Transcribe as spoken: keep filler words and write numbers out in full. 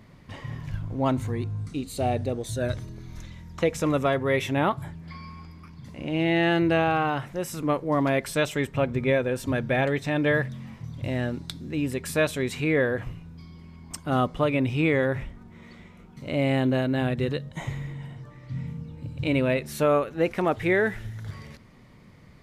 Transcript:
one for each side, double set. Take some of the vibration out. And uh, this is my, where my accessories plug together. This is my battery tender, and these accessories here uh, plug in here. And uh, now I did it. Anyway, so they come up here.